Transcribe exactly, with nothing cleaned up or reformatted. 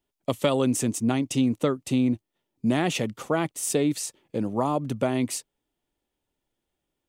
A felon since nineteen thirteen, Nash had cracked safes and robbed banks